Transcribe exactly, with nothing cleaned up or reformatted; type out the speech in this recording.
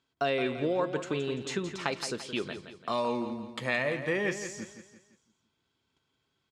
A war between two types of human. Okay, this...